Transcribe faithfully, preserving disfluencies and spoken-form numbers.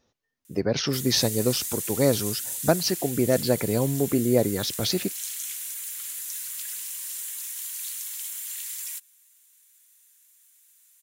Diversos dissenyadors portuguesos van ser convidats a crear un mobiliari específic